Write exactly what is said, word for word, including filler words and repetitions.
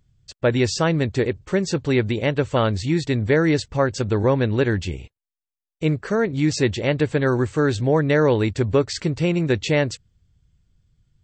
by the assignment to it principally of the antiphons used in various parts of the Roman liturgy. In current usage, antiphonor refers more narrowly to books containing the chants